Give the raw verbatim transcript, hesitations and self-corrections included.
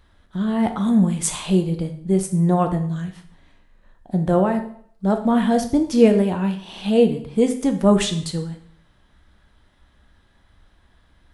I always hated it, this northern life, and though I loved my husband dearly, I hated his devotion to it.